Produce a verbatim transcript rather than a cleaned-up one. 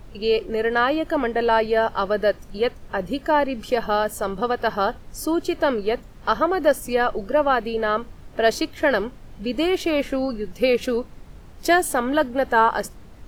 ये निर्णायकमण्डलाय अवदत् यत् अधिकारिभ्यः सम्भवतः सूचितं यत् अहमदस्य उग्रवादीनां प्रशिक्षणं विदेशेषु युद्धेषु च संलग्नता अस्ति।